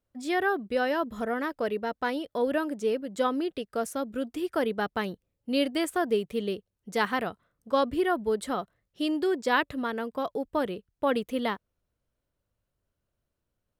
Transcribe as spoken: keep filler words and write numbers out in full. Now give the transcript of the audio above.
ରାଜ୍ୟର ବ୍ୟୟ ଭରଣା କରିବା ପାଇଁ ଔରଙ୍ଗଜେବ୍ ଜମି ଟିକସ ବୃଦ୍ଧି କରିବା ପାଇଁ ନିର୍ଦ୍ଦେଶ ଦେଇଥିଲେ, ଯାହାର ଗଭୀର ବୋଝ ହିନ୍ଦୁ ଜାଠ୍‌ମାନଙ୍କ ଉପରେ ପଡ଼ିଥିଲା ।